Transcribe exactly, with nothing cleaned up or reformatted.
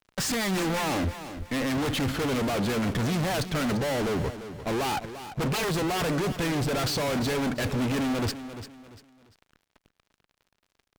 I'm saying you're wrong in, in what you're feeling about Jalen, because he has turned the ball over a lot. But there was a lot of good things that I saw in Jalen at the beginning of the season.